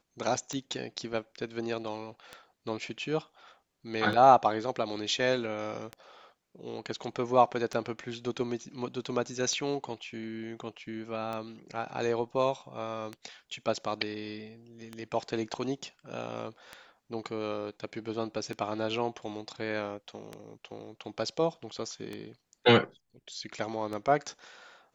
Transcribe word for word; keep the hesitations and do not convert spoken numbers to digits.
drastique euh, qui va peut-être venir dans, dans le futur. Mais Ouais. là, par exemple, à mon échelle, euh, on- qu'est-ce qu'on peut voir? Peut-être un peu plus d'automati- mo- d'automatisation quand tu, quand tu vas hum, à, à l'aéroport. Euh, tu passes par des, les, les portes électroniques. Euh, donc, tu n'as plus besoin de passer par un agent pour montrer euh, ton, ton, ton passeport. Donc, ça, c'est, Ouais. c'est clairement un impact.